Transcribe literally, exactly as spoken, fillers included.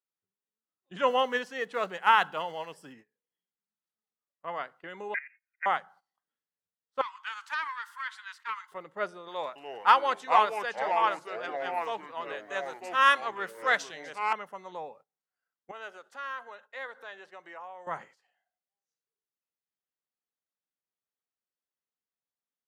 You don't want me to see it? Trust me, I don't want to see it. All right, can we move on? All right. So there's a type of refreshing that's coming from the presence of the Lord. Lord I want you all to set your heart and, and, and focus on that. There's a time of refreshing that's coming from the Lord. When there's a time when everything is going to be all right.